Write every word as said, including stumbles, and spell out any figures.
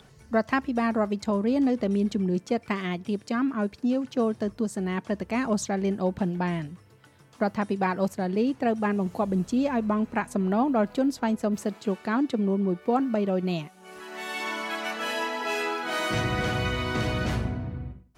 រដ្ឋាភិបាលរដ្ឋ Victoria នៅតែមានជំនឿចិត្តថាអាចរៀបចំឲ្យភ្ញៀវចូលទៅទស្សនាព្រឹត្តិការណ៍ Australian Open បានរដ្ឋាភិបាលអូស្ត្រាលីត្រូវបានបង្គាប់បញ្ជាឲ្យបង់ប្រាក់សំណងដល់ជនស្វែងសុំសិទ្ធិជ្រកកោនចំនួនone thousand three hundredនាក់